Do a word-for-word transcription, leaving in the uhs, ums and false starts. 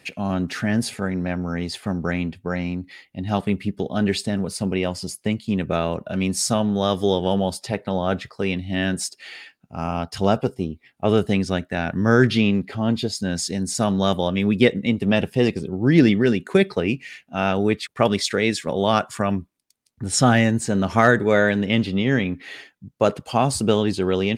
on transferring memories from brain to brain and helping people understand what somebody else is thinking about. I mean, some level of almost technologically enhanced uh, telepathy, other things like that, merging consciousness in some level. I mean, we get into metaphysics really, really quickly, uh, which probably strays a lot from the science and the hardware and the engineering, but the possibilities are really